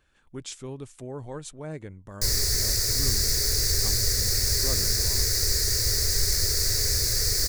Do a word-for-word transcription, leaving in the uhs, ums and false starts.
which filled a four-horse wagon borrowed through Thomas Lincoln's brother-in-law.